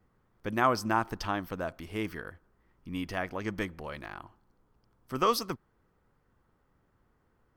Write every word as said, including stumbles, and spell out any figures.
But now is not the time for that behavior. You need to act like a big boy now. For those of the